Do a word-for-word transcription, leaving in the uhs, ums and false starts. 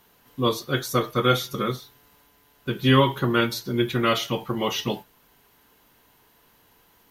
Los Extraterrestres, the duo commenced an international promotional